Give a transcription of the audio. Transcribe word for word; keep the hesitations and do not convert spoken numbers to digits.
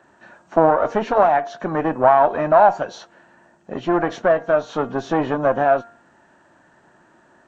for official acts committed while in office. As you would expect, that's a decision that has